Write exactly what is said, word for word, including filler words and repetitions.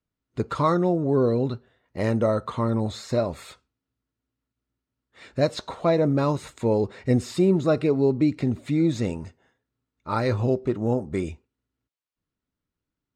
the carnal world and our carnal self. That's quite a mouthful and seems like it will be confusing. I hope it won't be.